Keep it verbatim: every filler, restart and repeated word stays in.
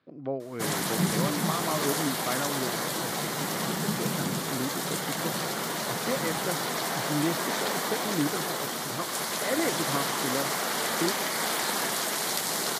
hvor, øh, hvor vi laver en meget, meget åben spejderunion. Og derefter, de næste fem minutter, så har alle de her spillere til